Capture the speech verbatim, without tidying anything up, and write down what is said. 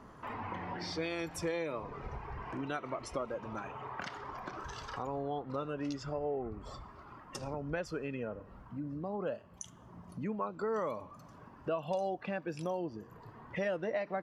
Chantel, we're not about to start that tonight. I don't want none of these hoes. And I don't mess with any of them. You know that. You my girl. The whole campus knows it. Hell, they act like